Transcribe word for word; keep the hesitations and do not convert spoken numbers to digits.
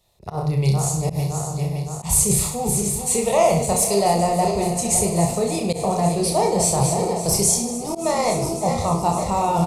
en deux mille dix-neuf. Ah, c'est fou, c'est vrai, parce que la, la, la politique, c'est de la folie, mais on a besoin de ça, hein, parce que si nous-mêmes, on ne prend pas peur